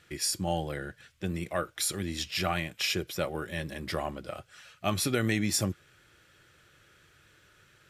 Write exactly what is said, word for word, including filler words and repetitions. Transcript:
smaller than the arcs or these giant ships that were in Andromeda. Um, so there may be some